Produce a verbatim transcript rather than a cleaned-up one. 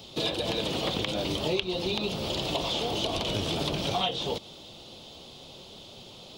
هي دي مخصوصة.